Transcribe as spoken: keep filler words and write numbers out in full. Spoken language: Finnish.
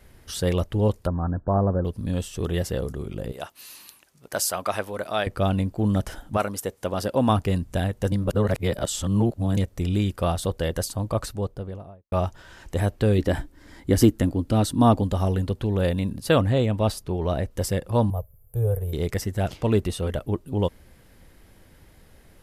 resursseilla tuottamaan ne palvelut myös syrjäseuduille. Ja tässä on kahden vuoden aikaa niin kunnat varmistettava se oma kenttä, että on miettii liikaa sotea. Tässä on kaksi vuotta vielä aikaa tehdä töitä. Ja sitten kun taas maakuntahallinto tulee, niin se on heidän vastuulla, että se homma pyörii eikä sitä politisoida ulos.